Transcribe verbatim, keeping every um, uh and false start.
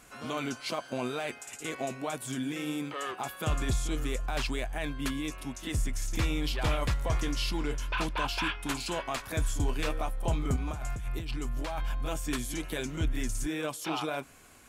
Dans le trap on light et on boit du lean. À faire des C V, à jouer à N B A two K sixteen. J'suis un fucking shooter, pourtant j'suis toujours en train de sourire. Ta forme me mate et je le vois dans ses yeux qu'elle me désire. So j'la